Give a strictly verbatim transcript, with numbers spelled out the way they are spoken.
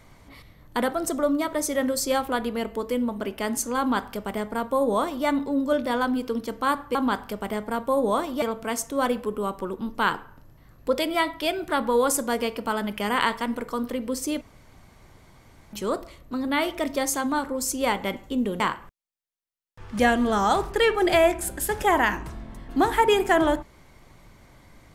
Adapun sebelumnya Presiden Rusia Vladimir Putin memberikan selamat kepada Prabowo yang unggul dalam hitung cepat selamat kepada Prabowo yang Pilpres dua ribu dua puluh empat. Putin yakin Prabowo sebagai kepala negara akan berkontribusi lanjut mengenai kerjasama Rusia dan Indonesia. Download Tribun X sekarang, menghadirkan lo